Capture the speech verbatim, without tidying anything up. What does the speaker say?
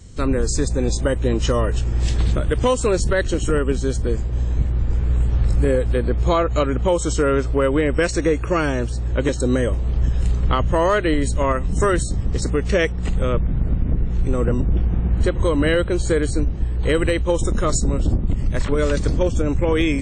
I'm the assistant inspector in charge. Uh, the Postal Inspection Service is the the, the, the part of the Postal Service where we investigate crimes against the mail. Our priorities are, first, is to protect uh, you know, the typical American citizen, everyday postal customers, as well as the postal employees